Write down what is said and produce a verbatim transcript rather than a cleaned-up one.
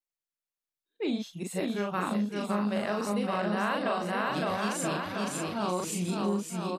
Ich sembra un sembra un sembra